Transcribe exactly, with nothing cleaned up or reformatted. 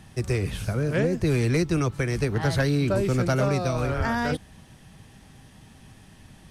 P N T, ¿sabes? ¿Eh? Léete, léete unos P N T, que estás ahí, justo no está Laurita hoy.